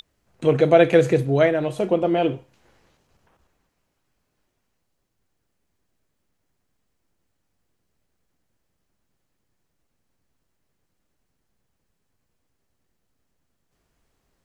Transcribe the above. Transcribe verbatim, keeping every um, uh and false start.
¿Por qué para crees que es buena? No sé, cuéntame algo.